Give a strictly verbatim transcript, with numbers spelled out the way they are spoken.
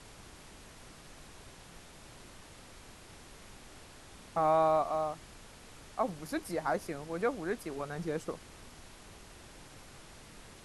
呃呃，啊，五十几还行，我觉得五十几我能接受。